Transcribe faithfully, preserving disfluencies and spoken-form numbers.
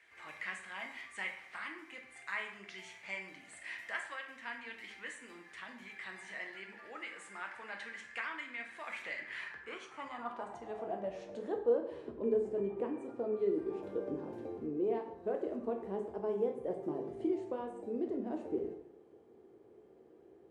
Podcast rein. Seit wann gibt's eigentlich Handys? Das wollten Tandi und ich wissen und Tandi kann sich ein Leben ohne ihr Smartphone natürlich gar nicht mehr vorstellen. Ich kann ja noch das Telefon an der Strippe und dass sich dann die ganze Familie gestritten hat. Mehr hört ihr im Podcast, aber jetzt erstmal viel Spaß mit dem Hörspiel.